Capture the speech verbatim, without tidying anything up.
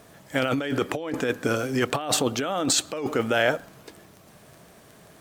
And I made the point that the, the Apostle John spoke of that